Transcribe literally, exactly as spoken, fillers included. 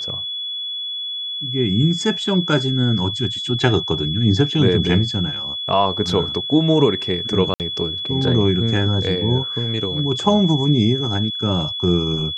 없죠. 이게 인셉션까지는 어찌어찌 쫓아갔거든요. 인셉션은 좀 네네. 재밌잖아요. 아, 네. 그쵸. 또 꿈으로 이렇게 네. 들어가니 또 굉장히 꿈으로 이렇게 흥, 예, 해가지고 흥미로운 뭐 또. 처음 부분이 이해가 가니까 그